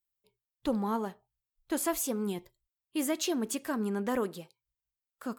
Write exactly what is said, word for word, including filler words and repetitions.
То мало, то совсем нет. И зачем эти камни на дороге? Как